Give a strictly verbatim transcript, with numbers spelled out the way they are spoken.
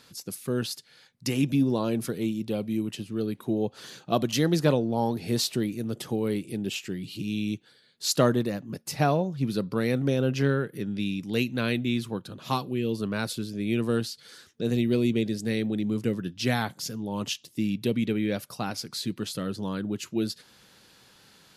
It's the first debut line for A E W, which is really cool. Uh, but Jeremy's got a long history in the toy industry. He started at Mattel. He was a brand manager in the late nineties, worked on Hot Wheels and Masters of the Universe. And then he really made his name when he moved over to Jakks and launched the W W F Classic Superstars line, which was